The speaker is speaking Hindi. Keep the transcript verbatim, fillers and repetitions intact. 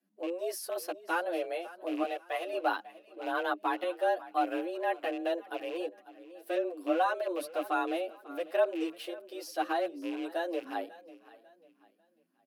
उन्नीस सौ सत्तानवे में उन्होंने पहली बार नाना पाटेकर और रवीना टंडन अभिनीत फिल्म गुलाम-ए-मुस्तफा में विक्रम दीक्षित की सहायक भूमिका निभाई।